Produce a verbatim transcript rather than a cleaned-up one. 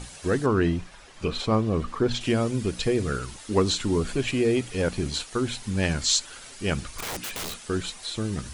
Gregory, the son of Christian the tailor, was to officiate at his first Mass and preach his first sermon.